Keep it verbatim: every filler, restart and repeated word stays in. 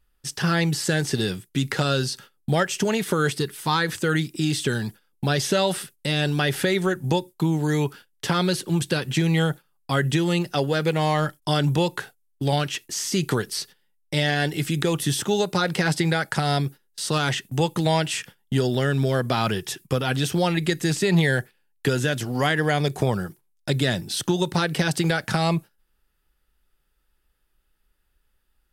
It's time sensitive because March twenty-first at five thirty Eastern, myself and my favorite book guru, Thomas Umstattd Junior, are doing a webinar on book launch secrets. And if you go to schoolofpodcasting.com slash book launch, you'll learn more about it. But I just wanted to get this in here because that's right around the corner. Again, schoolofpodcasting.com